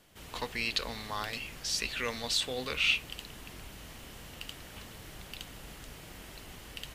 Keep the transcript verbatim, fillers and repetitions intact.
copy it on my Secure Most folder.